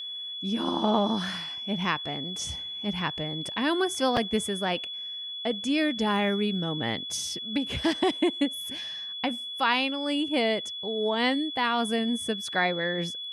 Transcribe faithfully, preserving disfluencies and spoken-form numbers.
Y'all, it happened. It happened. I almost feel like this is like a Dear Diary moment because I finally hit one thousand subscribers